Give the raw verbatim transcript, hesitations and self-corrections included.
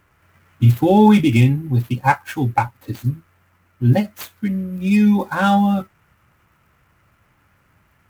Before we begin with the actual baptism, let's renew our